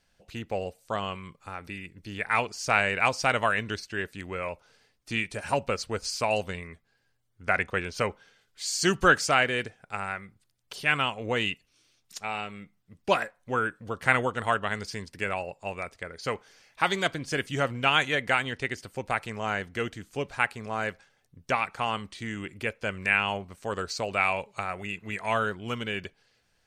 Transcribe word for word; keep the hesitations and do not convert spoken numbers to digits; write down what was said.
people from uh, the the outside outside of our industry, if you will, to to help us with solving that equation. So super excited, um, cannot wait. Um, but we're we're kind of working hard behind the scenes to get all all of that together. So having that been said, if you have not yet gotten your tickets to Flip Hacking Live, go to flip hacking live dot com to get them now before they're sold out. Uh, we we are limited